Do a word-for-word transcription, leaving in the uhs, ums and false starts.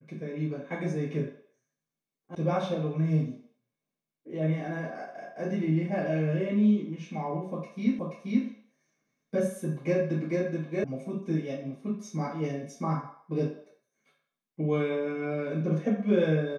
تقريبا حاجة زي كده. كنت بعشق الأغنية دي. يعني أنا أدلي ليها أغاني مش معروفة كتير كتير، بس بجد بجد بجد المفروض يعني المفروض تسمع يعني تسمعها بجد. وأنت بتحب